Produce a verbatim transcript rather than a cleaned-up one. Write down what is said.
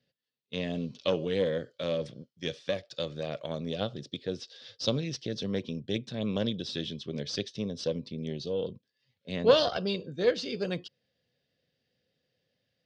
and aware of the effect of that on the athletes, because some of these kids are making big time money decisions when they're sixteen and seventeen years old. And Well, I mean, there's even a